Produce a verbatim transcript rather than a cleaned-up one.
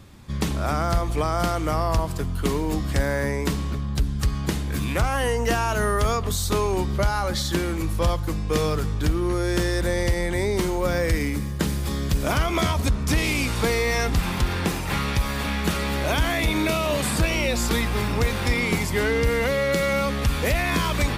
I'm flying off the cocaine, and I ain't got a rubber, so I probably shouldn't fuck her, but I do it anyway. I'm off the deep end. I ain't no sense sleeping with these girls. Yeah, I've been